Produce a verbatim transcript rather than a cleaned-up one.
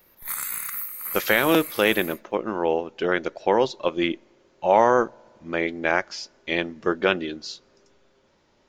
The family played an important role during the quarrels of the Armagnacs and Burgundians.